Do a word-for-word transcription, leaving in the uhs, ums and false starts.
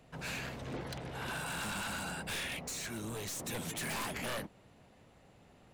Truest of dragons.